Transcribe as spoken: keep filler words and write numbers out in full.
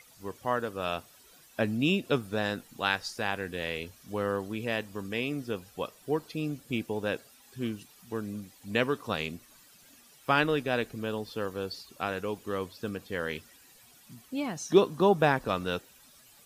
were part of a a neat event last Saturday where we had remains of what fourteen people that who were never claimed. Finally got a committal service out at Oak Grove Cemetery. Yes. Go go back on this.